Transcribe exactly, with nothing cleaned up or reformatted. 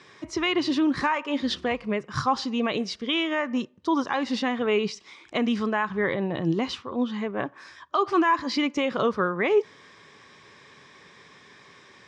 In het tweede seizoen ga ik in gesprek met gasten die mij inspireren, die tot het uiterste zijn geweest en die vandaag weer een, een les voor ons hebben. Ook vandaag zit ik tegenover Ray.